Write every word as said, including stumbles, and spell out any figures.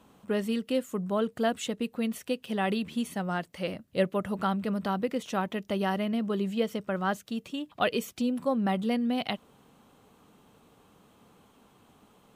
Brazil के football club शेपीक्विंस के खिलाड़ी भी सवार थे। एयरपोर्ट हुकाम के मुताबिक इस चार्टर तैयारे ने बोलीविया से परवाज की थी और इस टीम को मेडलिन में